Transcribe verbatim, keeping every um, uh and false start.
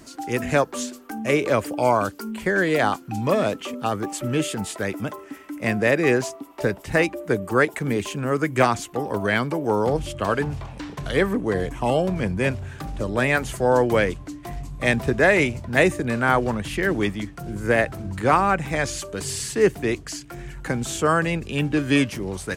It helps A F R carry out much of its mission statement, and that is to take the Great Commission or the gospel around the world, starting everywhere at home and then to lands far away. And today, Nathan and I want to share with you that God has specifics concerning individuals that